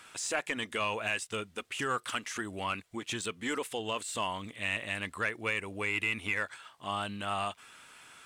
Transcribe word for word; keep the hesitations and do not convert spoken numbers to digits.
a second ago as the, the Pure Country one, which is a beautiful love song and, and a great way to wade in here on uh,